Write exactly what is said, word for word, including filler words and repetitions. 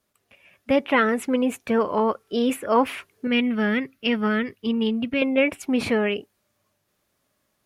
The Trans Minister is of Menvern, Avon in Independence, Missouri.